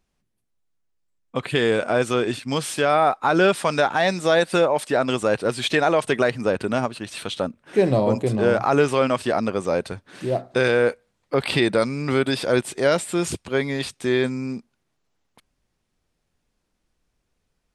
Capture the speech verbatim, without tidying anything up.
Okay, also ich muss ja alle von der einen Seite auf die andere Seite. Also sie stehen alle auf der gleichen Seite, ne? Habe ich richtig verstanden. Genau, Und äh, genau. alle sollen auf die andere Seite. Ja. Äh, okay, dann würde ich als erstes bringe ich den